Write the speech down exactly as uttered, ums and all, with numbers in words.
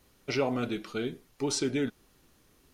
Saint-Germain-des-Prés possédait